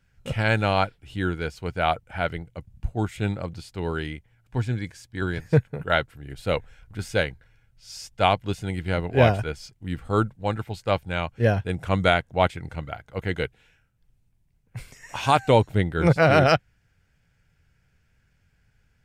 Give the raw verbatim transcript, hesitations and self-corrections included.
cannot hear this without having a portion of the story, a portion of the experience grabbed from you. So I'm just saying, stop listening if you haven't yeah. watched this. We've heard wonderful stuff now. Yeah. Then come back, watch it, and come back. Okay, good. Hot dog fingers. Dude.